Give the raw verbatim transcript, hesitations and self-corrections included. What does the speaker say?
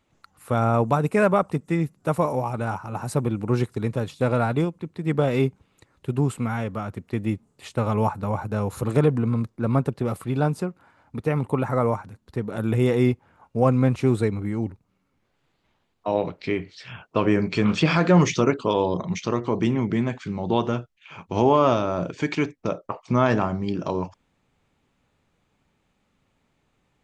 ف وبعد كده بقى بتبتدي تتفقوا على على حسب البروجكت اللي انت هتشتغل عليه، وبتبتدي بقى ايه، تدوس معاه بقى، تبتدي تشتغل واحدة واحدة. وفي الغالب لما لما انت بتبقى فريلانسر بتعمل كل حاجة لوحدك، بتبقى اللي هي ايه، وان مان شو زي ما بيقولوا. اه اوكي. طب يمكن في حاجة مشتركة مشتركة بيني وبينك في الموضوع ده، وهو فكرة إقناع العميل أو